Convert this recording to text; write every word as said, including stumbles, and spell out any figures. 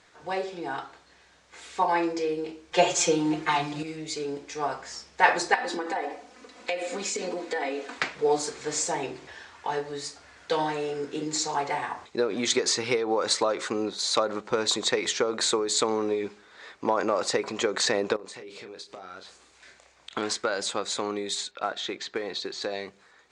waking up, finding, getting and using drugs. That was, that was my day. Every single day was the same. I was dying inside out. You don't usually get to hear what it's like from the side of a person who takes drugs, so it's someone who might not have taken drugs saying don't take them, it's bad. And it's better to have someone who's actually experienced it saying